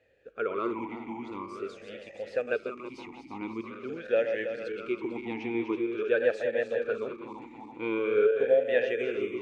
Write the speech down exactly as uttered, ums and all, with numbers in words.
Alors là, le module douze, hein, c'est celui qui concerne la compétition. Dans le module douze, là, je vais vous expliquer comment bien gérer votre dernière semaine d'entraînement, euh, comment bien gérer les